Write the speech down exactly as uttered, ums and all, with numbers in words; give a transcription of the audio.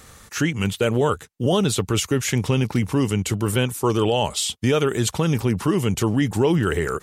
Treatments that work. One is a prescription clinically proven to prevent further loss. The other is clinically proven to regrow your hair